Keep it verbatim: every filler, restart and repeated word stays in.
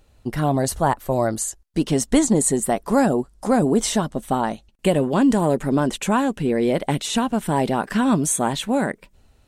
commerce platforms. Because businesses that grow, grow with Shopify. Get a one dollar per month trial period at shopify.com slash work.